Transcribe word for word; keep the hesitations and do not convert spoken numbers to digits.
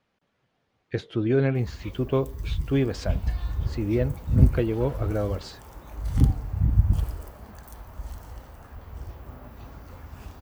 Estudió en el Instituto Stuyvesant, si bien nunca llegó a graduarse.